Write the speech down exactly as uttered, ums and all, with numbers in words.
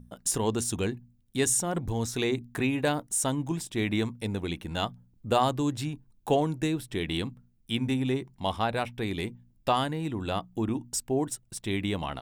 സ്രോതസ്സുകൾ S R Bhosle ക്രീഡാ Sankul stadium എന്ന് വിളിക്കുന്ന ദാദോജി കോണ്ട്ദേവ് സ്റ്റേഡിയം, ഇന്ത്യയിലെ മഹാരാഷ്ട്രയിലെ താനെയിലുള്ള ഒരു സ്പോർട്സ് സ്റ്റേഡിയമാണ്.